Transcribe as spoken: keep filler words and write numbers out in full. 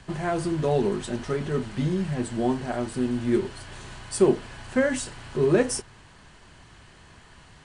one thousand dollars and trader B has one thousand euros. So first, let's